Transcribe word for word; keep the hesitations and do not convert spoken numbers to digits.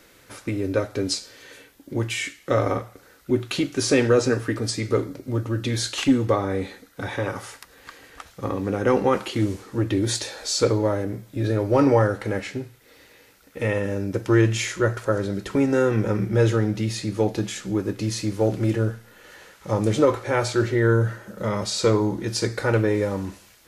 the inductance, which uh, would keep the same resonant frequency but would reduce Q by a half. Um, and I don't want Q reduced, so I'm using a one-wire connection, and the bridge rectifier is in between them. I'm measuring D C voltage with a D C voltmeter. Um, there's no capacitor here, uh, so it's a kind of a um,